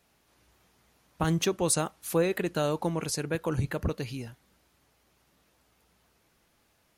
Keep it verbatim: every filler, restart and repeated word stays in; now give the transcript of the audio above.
Pancho Poza fue decretado como reserva ecológica protegida.